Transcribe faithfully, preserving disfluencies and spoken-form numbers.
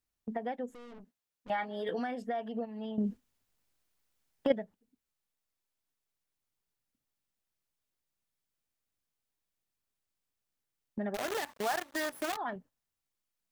منتجاته فين، يعني القماش ده اجيبه منين كده. ما انا بقول لك ورد صناعي.